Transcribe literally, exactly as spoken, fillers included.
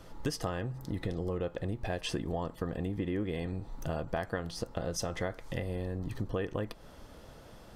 This time, you can load up any patch that you want from any video game uh, background uh, soundtrack, and you can play it like